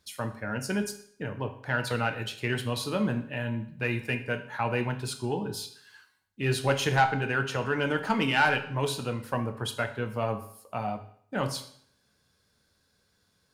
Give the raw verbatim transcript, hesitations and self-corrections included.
It's from parents, and it's, you know, look, parents are not educators, most of them, and and they think that how they went to school is is what should happen to their children, and they're coming at it, most of them, from the perspective of, uh, you know, it's